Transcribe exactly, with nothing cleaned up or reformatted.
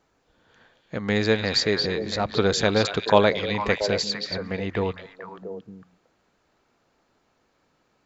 Amazon has said that it's up to the sellers to collect any taxes, and many don't.